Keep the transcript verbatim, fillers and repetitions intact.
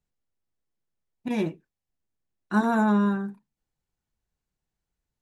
ええ。ああ、